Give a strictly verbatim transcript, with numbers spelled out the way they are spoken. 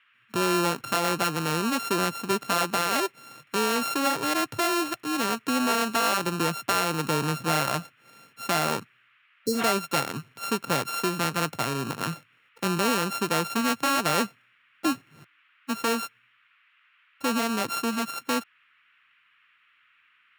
We won't call her by the name if she wants to be called by it. And she won't let her play, you know, be more involved and be a star in the game as well. So, Bingo's done. She quits. She's not going to play anymore. And then she goes to her father and says to him that she has to go